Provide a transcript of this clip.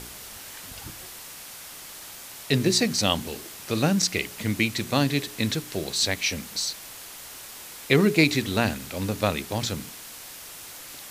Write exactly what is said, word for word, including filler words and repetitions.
In this example, the landscape can be divided into four sections. Irrigated land on the valley bottom,